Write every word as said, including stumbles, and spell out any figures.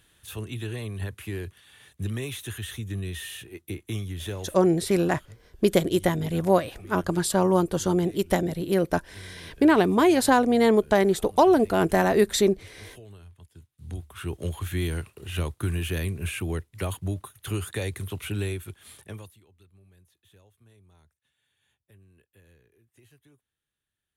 Van iedereen heb je de meeste geschiedenis in jezelf. On sillä, miten Itämeri voi. Alkamassa on Luonto-Suomen Itämeri-ilta. Minä olen Maija Salminen, mutta en istu ollenkaan täällä yksin. Het boek zo ongeveer zou kunnen zijn, een soort dagboek, terugkijkend op zijn leven en wat hij op dat moment zelf meemaakt. En uh, het is natuurlijk